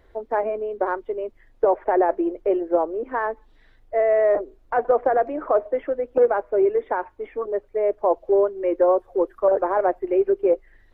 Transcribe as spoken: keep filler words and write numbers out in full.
ممتحنین و همچنین داوطلبین الزامی هست. از داوطلبین خواسته شده که وسایل شخصیشون مثل پاکن، مداد، خودکار و هر وسیله‌ای رو که